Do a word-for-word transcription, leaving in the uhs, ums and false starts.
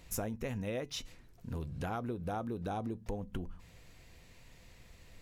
a internet no w w w ponto